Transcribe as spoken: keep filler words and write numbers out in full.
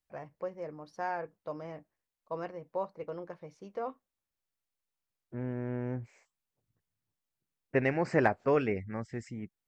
para después de almorzar, comer, comer de postre con un cafecito. Mm, tenemos el atole, no sé si